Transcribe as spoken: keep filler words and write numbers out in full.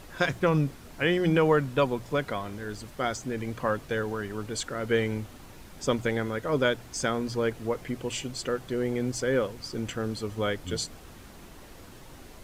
I don't, I didn't even know where to double click on. There's a fascinating part there where you were describing something. I'm like, oh, that sounds like what people should start doing in sales in terms of like just